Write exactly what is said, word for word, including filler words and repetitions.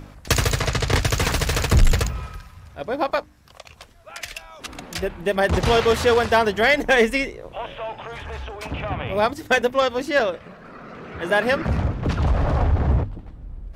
Up, up, up, up. Did, did my deployable shield went down the drain? Is he? Hostile cruise missile incoming. What happened to my deployable shield? Is that him?